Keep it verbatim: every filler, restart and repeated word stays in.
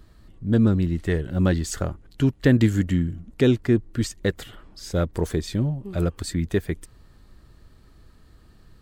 même un militaire, un magistrat, tout individu, quelle que puisse être sa profession, a la possibilité effectivement